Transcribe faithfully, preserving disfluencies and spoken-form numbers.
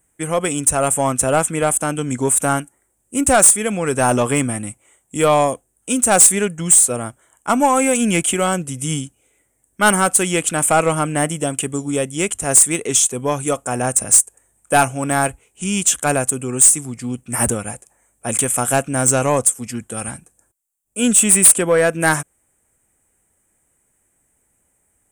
تصویرها به این طرف و آن طرف میرفتند و میگفتند این تصویر مورد علاقه منه یا این تصویر رو دوست دارم، اما آیا این یکی رو هم دیدی؟ من حتی یک نفر رو هم ندیدم که بگوید یک تصویر اشتباه یا غلط است. در هنر هیچ غلط و درستی وجود ندارد، بلکه فقط نظرات وجود دارند. این چیزی است که باید نه